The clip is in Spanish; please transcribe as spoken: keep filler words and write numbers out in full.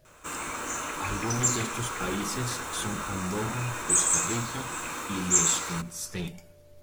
Algunos de estos países son Andorra, Costa Rica y Liechtenstein.